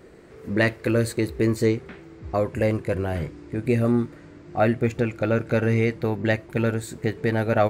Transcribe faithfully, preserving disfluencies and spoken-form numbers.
Black colour sketch pen से outline करना है। क्योंकि हम ऑयल पेस्टल कलर कर रहे हैं तो ब्लैक कलर स्केच पेन अगर